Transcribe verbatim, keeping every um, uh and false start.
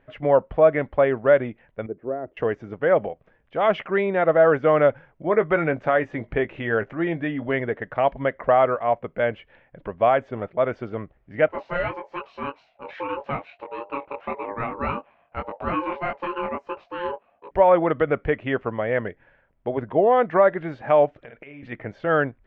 much more plug-and-play ready than the draft choices available. Josh Green out of Arizona would have been an enticing pick here, a three and D wing that could complement Crowder off the bench and provide some athleticism. He's got the size at six six and shooting touch to make up the trouble around right. And the Blazers not taking him at sixteen. Probably would have been the pick here for Miami. But with Goran Dragic's health and age a concern,